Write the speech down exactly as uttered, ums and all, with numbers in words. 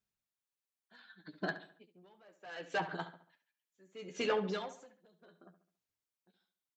Bon, bah, ça ça c'est c'est c'est l'ambiance.